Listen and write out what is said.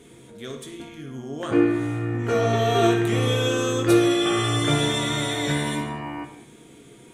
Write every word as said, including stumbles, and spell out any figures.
Guilty, one. Not guilty.